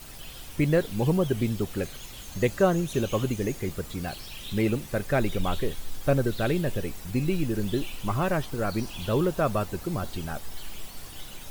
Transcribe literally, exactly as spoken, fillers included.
பின்னர் முகமது பின் துக்ளக் டெக்கானின் சில பகுதிகளை கைப்பற்றினார், மேலும் தற்காலிகமாக தனது தலைநகரை தில்லியிலிருந்து மகாராஷ்டிராவின் தௌலதாபாத்துக்கு மாற்றினார்.